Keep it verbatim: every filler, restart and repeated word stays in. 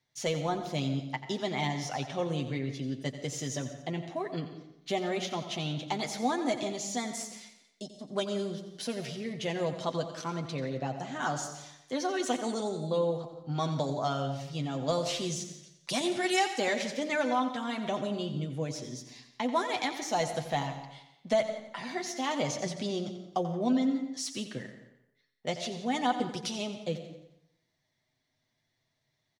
say one thing, even as I totally agree with you that this is a, an important generational change, and it's one that, in a sense, when you sort of hear general public commentary about the House, there's always like a little low mumble of, you know, well, she's getting pretty up there. She's been there a long time. Don't we need new voices? I want to emphasize the fact that her status as being a woman speaker, that she went up and became a